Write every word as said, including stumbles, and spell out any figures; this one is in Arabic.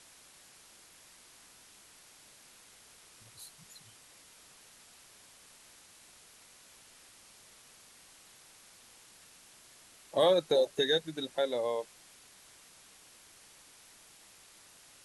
اه ت- تجدد الحالة اه.